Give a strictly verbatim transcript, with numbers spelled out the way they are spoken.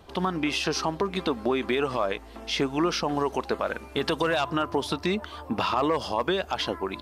বর্তমান বিশ্ব সম্পর্কিত বই বের হয় সেগুলো সংগ্রহ করতে পারেন। এতে করে আপনার প্রস্তুতি ভালো হবে আশা করি।